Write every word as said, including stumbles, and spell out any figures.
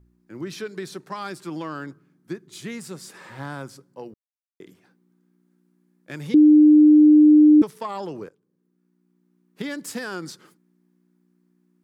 And we shouldn't be surprised to learn that Jesus has a way. And he to follow it. He intends